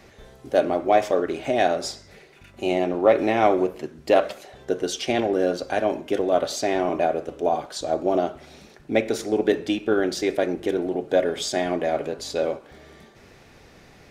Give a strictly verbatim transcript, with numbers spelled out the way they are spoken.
that my wife already has, and right now with the depth that this channel is, I don't get a lot of sound out of the block, so I want to make this a little bit deeper and see if I can get a little better sound out of it. So